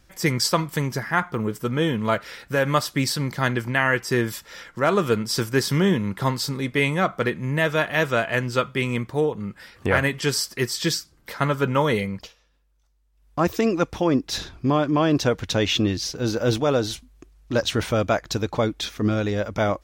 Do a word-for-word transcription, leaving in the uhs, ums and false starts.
something to happen with the moon. Like, there must be some kind of narrative relevance of this moon constantly being up, but it never ever ends up being important. Yeah. And it just it's just kind of annoying. I think the point, my my interpretation is, as as well as let's refer back to the quote from earlier about